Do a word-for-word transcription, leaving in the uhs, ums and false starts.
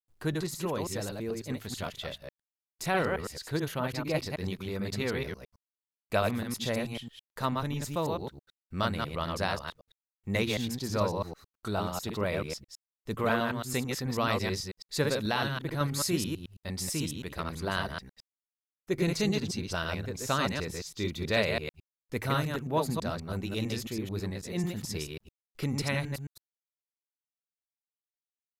could destroy Sellafield's infrastructure. Terrorists could try to get at the nuclear material. Governments change, companies fold, money runs out, nations dissolve, glass degrades, the ground sinks and rises, so that land becomes sea and sea becomes land. The contingency plan that scientists do today, the kind that wasn't done when the industry was in its infancy, contends